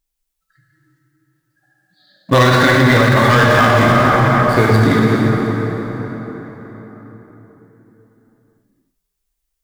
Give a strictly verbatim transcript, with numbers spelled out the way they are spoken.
Well, it's going to be like a hard copy, so to speak.